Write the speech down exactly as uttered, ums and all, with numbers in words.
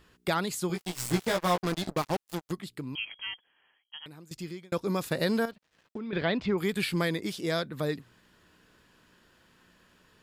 gar nicht so richtig sicher war, ob man die überhaupt so wirklich gemacht hat. Dann haben sich die Regeln auch immer verändert. Und mit rein theoretisch meine ich eher, weil